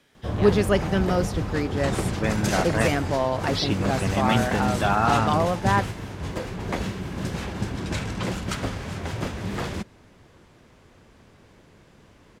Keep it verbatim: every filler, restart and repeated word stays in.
Yeah. Which is like the most egregious example, I think, thus far of, of all of that.